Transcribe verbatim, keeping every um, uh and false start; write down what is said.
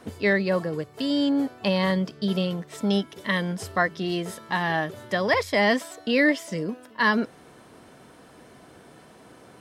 your yoga with Bean and eating Sneak and Sparky's uh, delicious ear soup. Um,